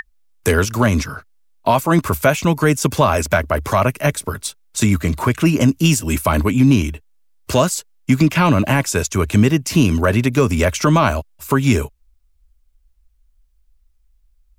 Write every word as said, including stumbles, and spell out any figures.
There's Grainger, offering professional-grade supplies backed by product experts so you can quickly and easily find what you need. Plus, you can count on access to a committed team ready to go the extra mile for you.